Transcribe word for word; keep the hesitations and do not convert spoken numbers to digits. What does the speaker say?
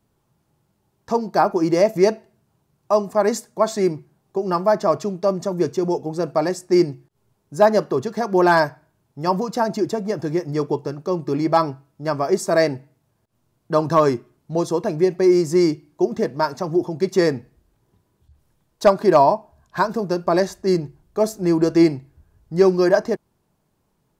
Thông cáo của i đê ép viết, ông Faris Qasim cũng nắm vai trò trung tâm trong việc chiêu mộ công dân Palestine, gia nhập tổ chức Hezbollah, nhóm vũ trang chịu trách nhiệm thực hiện nhiều cuộc tấn công từ Liban nhằm vào Israel. Đồng thời, một số thành viên pê i giê cũng thiệt mạng trong vụ không kích trên. Trong khi đó, hãng thông tấn Palestine Quds News đưa tin, nhiều người đã thiệt